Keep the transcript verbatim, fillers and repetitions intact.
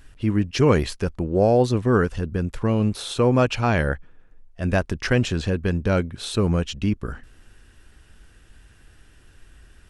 He rejoiced that the walls of earth had been thrown so much higher, and that the trenches had been dug so much deeper.